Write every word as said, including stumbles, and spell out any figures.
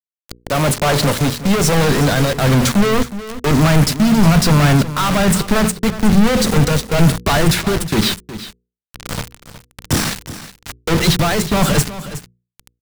Damals war ich noch nicht hier, sondern in einer Agentur und mein Team hatte meinen Arbeitsplatz dekoriert und da stand bald vierzig. Und ich weiß noch, es